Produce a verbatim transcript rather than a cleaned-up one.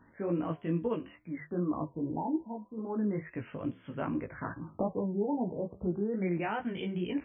Fraktionen aus dem Bund. Die Stimmen aus dem Land hat Simone Miske für uns zusammengetragen. Dass Union und S P D Milliarden in die